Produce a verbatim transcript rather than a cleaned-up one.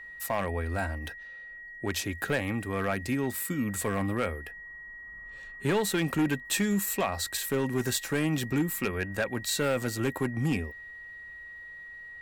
faraway land, which he claimed were ideal food for on the road. He also included two flasks filled with a strange blue fluid that would serve as liquid meal.